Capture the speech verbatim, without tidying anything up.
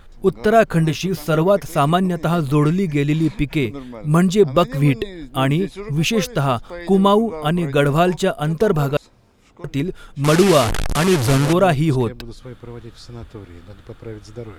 उत्तराखंडशी सर्वात सामान्यतः जोडली गेलेली पिके म्हणजे बकव्हीट आणि विशेषतः कुमाऊ आणि गढवालच्या अंतर्भागातील मडुवा आणि झंगोरा ही होत.